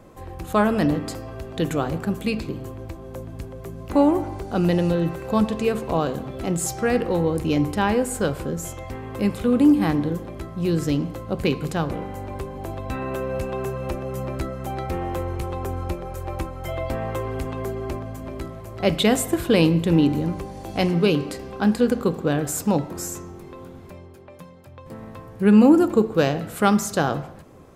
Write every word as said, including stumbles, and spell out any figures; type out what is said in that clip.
for a minute to dry completely. Pour a minimal quantity of oil and spread over the entire surface, including handle, using a paper towel. Adjust the flame to medium and wait until the cookware smokes. Remove the cookware from stove